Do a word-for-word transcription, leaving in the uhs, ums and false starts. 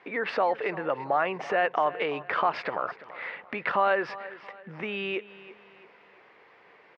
yourself into the mindset of a customer, because the